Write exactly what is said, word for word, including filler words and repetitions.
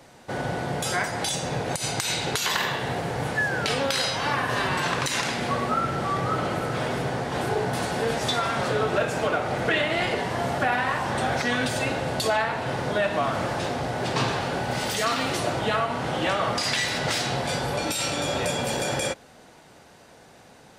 Let's put a big, fat, juicy, black lip on it. Yummy, yum, yum.